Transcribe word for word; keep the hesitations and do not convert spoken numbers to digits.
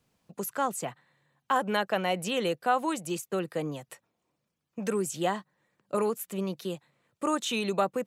опускался. Однако на деле кого здесь только нет. Друзья, родственники, прочие любопытные